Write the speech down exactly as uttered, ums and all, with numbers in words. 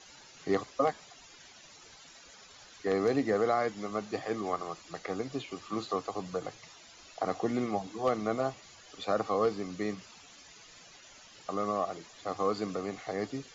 هي خد بالك جايبه لي جايبه لي عائد مادي حلو، وانا ما ما اتكلمتش في الفلوس لو تاخد بالك. انا كل الموضوع ان انا مش عارف اوازن بين، الله ينور عليك، مش عارف اوازن ما بين حياتي